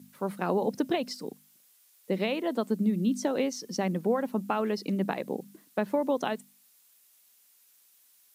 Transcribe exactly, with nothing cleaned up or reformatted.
voor vrouwen op de preekstoel. De reden dat het nu niet zo is, zijn de woorden van Paulus in de Bijbel. Bijvoorbeeld uit